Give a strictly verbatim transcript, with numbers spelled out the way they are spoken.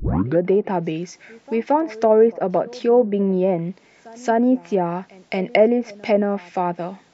Google database, we found stories about Teo Bee Yen, Sunny Sia, and Alice Pennefather.